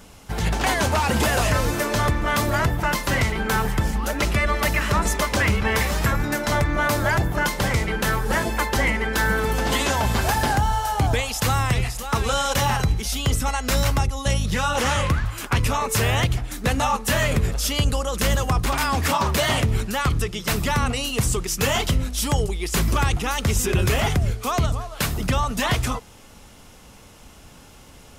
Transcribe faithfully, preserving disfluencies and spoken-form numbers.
Everybody get up. Let me get on like a hot spot, baby. I'm in love, my left foot, baby now. Left foot, baby now. Yeah. Baseline, I love that. 이 신선한 음악을 레이어해. Eye contact, 난 어때? 친구를 데려와 brown coffee. 납득이 연간이 입속에 snake. 주위에서 빨간 기스를 내. Hold up, 이건 내 컵.